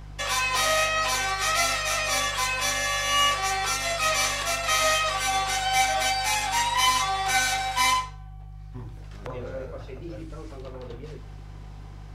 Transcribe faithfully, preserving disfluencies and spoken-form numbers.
Hmm. Oh, ya, pas ini kita utang kalau lebih.